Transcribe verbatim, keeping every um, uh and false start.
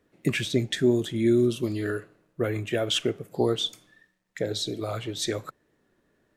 interesting tool to use when you're writing JavaScript, of course, because it allows you to see how